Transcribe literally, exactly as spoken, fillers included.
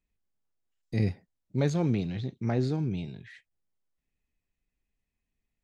É, mais ou menos, né? Mais ou menos.